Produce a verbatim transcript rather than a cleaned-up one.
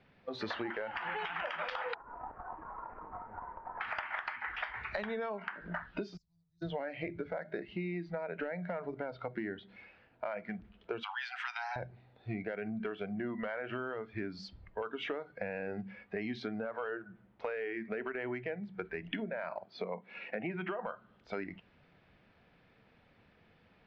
this weekend. And you know, this is, this is why I hate the fact that he's not at Dragon Con for the past couple of years. I can. There's a reason for that. He got a, there's a new manager of his orchestra, and they used to never play Labor Day weekends, but they do now. So, and he's a drummer, so you.